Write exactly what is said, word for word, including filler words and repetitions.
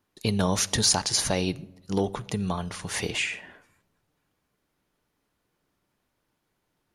enough to satisfy local demand for fish.